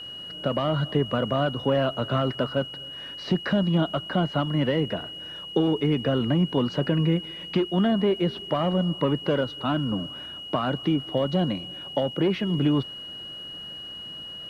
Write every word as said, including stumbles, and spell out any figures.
तबाह ते बर्बाद होया अकाल तखत सिखां दियां अखां सामने रहेगा। ਉਹ ਇਹ ਗੱਲ नहीं भुल सकणगे कि उन्हां दे इस पावन पवित्र स्थान नूं भारती फौजां ने ऑपरेशन ब्लू